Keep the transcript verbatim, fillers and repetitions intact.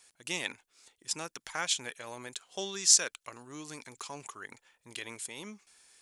Again, is not the passionate element wholly set on ruling and conquering and getting fame?